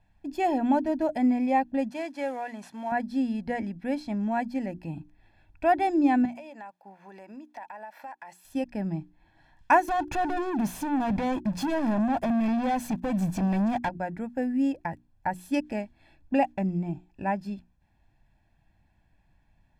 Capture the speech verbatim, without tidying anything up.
Dze mɔdodo enelia kple J J Rawlings mɔa dzi yi ɖe Liberation mɔa dzi le gɛ. Trɔ ɖe miame eye nàku ʋu le mita alafa asieke me. Azɔ trɔ ɖe nuɖusi me ɖe dziehemɔ enelia si ƒe didime nye agbadroƒe wi asieke kple ene la dzi.